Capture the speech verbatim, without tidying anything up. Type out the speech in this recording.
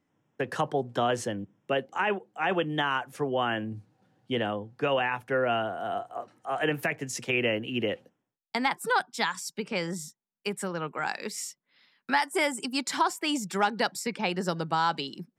a couple dozen. But I I would not, for one, you know, go after a, a, a, an infected cicada and eat it. And that's not just because it's a little gross. Matt says if you toss these drugged up cicadas on the barbie,